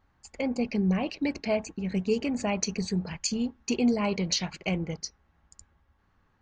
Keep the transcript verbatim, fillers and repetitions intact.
Jetzt entdecken Mike mit Pat ihre gegenseitige Sympathie, die in Leidenschaft endet.